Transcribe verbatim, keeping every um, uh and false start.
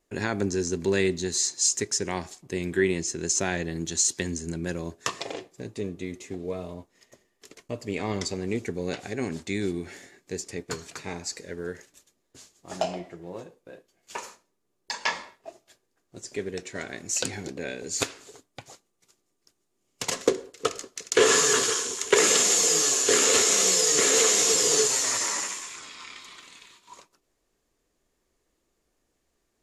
what happens is the blade just sticks it off the ingredients to the side and just spins in the middle. That didn't do too well. I'll have to be honest, on the NutriBullet, I don't do this type of task ever on a NutriBullet, but let's give it a try and see how it does.